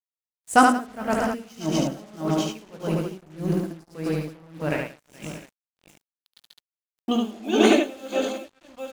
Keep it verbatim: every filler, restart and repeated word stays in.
Саме практичного очікувати Мюнхенської конференції.